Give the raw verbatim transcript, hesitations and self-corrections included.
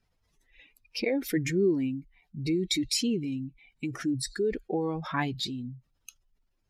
Care for drooling due to teething includes good oral hygiene.